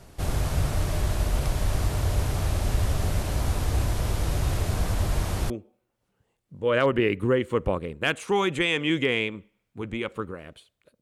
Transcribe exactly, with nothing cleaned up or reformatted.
Boy, that would be a great football game. That Troy J M U game would be up for grabs.